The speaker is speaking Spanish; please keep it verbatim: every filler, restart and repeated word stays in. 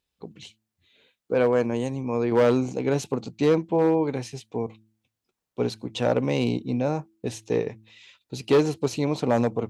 cumplí. Pero bueno, ya ni modo, igual, gracias por tu tiempo, gracias por, por escucharme y, y nada, este, pues si quieres después seguimos hablando por